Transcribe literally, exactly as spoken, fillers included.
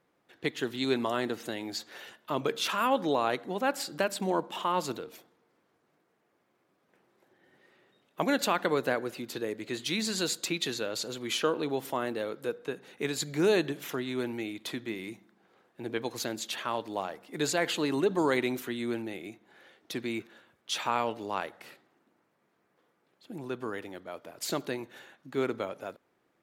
picture view in mind of things. Um, but childlike, well, that's that's more positive. I'm going to talk about that with you today because Jesus teaches us, as we shortly will find out, that the, it is good for you and me to be, in the biblical sense, childlike. It is actually liberating for you and me to be childlike. Something liberating about that, something good about that.